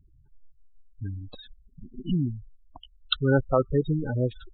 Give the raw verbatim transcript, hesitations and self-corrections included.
And when I start painting, I have